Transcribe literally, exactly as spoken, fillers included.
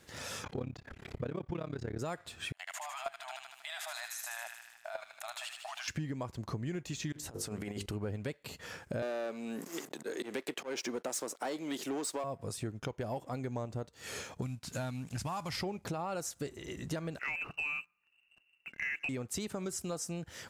Und bei Liverpool haben wir es ja gesagt, schwierige Vorbereitung, viele Verletzte, ähm, dann natürlich ein gutes Spiel gemacht im Community Shield, hat so ein wenig drüber hinweg ähm, hinweggetäuscht über das, was eigentlich los war, was Jürgen Klopp ja auch angemahnt hat. Und ähm, es war aber schon klar, dass wir, die haben in B und C vermissen lassen